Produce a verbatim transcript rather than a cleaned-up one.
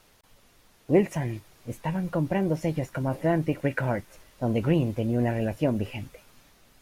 Wilson estaban comprando sellos como Atlantic Records, donde Green tenía una relación vigente.